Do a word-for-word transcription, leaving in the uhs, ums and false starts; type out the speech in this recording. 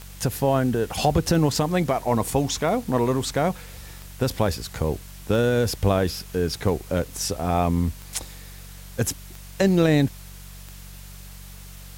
to find at Hobbiton or something, but on a full scale, not a little scale. This place is cool. This place is cool. It's um, it's inland.